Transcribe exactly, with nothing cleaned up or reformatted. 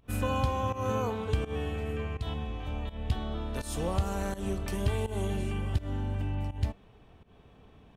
for me. That's why you came.